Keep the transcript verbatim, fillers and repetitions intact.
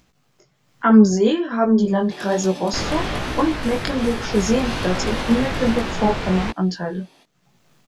Am See haben die Landkreise Rostock und Mecklenburgische Seenplatte in Mecklenburg-Vorpommern Anteile.